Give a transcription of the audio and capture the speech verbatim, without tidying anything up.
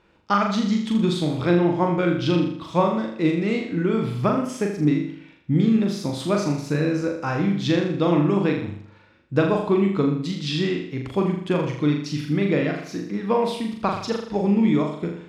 R J D deux, de son vrai nom Rumble John Crone, est né le vingt-sept mai mille neuf cent soixante-seize à Eugene dans l'Oregon. D'abord connu comme D J et producteur du collectif Megahertz, il va ensuite partir pour New York